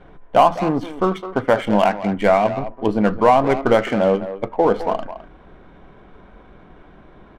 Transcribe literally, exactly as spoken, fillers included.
Dawson's first professional acting job was in a Broadway production of A Chorus Line.